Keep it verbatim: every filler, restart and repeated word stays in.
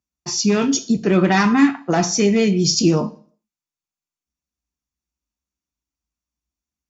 i programa la seva edició.